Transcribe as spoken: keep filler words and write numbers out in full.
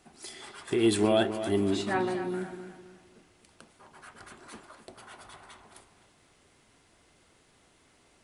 If it is right, then Shalom.